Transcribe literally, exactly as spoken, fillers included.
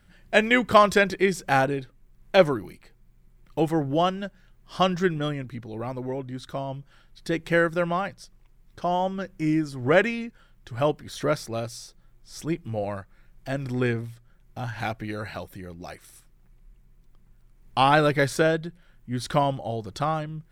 And new content is added every week. Over one hundred million people around the world use Calm to take care of their minds. Calm is ready to help you stress less, sleep more, and live a happier, healthier life. I, like I said, use Calm all the time.